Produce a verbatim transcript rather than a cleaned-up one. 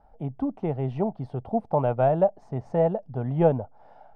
et toutes les régions qui se trouvent en aval, c'est celle de l'Yonne.